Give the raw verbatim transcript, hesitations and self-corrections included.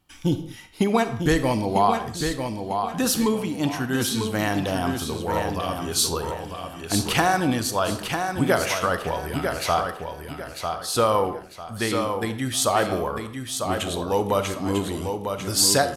He, he went big on the lies. Big on the lies. This movie introduces this movie Van Damme to the world, obviously. World, obviously. And Cannon is like, Cannon we gotta strike while the iron's hot. So they they do Cyborg, which is a low budget movie. The set